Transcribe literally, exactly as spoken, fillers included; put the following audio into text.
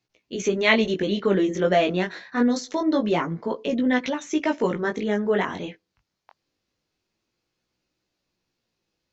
I segnali di pericolo in Slovenia hanno sfondo bianco ed una classica forma triangolare.